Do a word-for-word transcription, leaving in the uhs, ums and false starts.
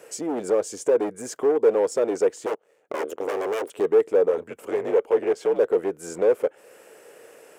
où ils ont assisté à des discours dénonçant les actions du gouvernement du Québec là, dans le but de freiner la progression de la COVID dix-neuf.